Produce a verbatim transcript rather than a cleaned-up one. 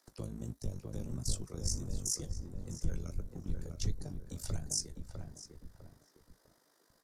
Actualmente alterna su residencia entre la República Checa y Francia.